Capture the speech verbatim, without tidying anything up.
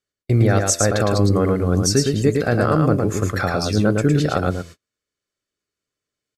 Im Jahr zweitausendneunundneunzig wirkt eine Armbanduhr von Casio natürlich an.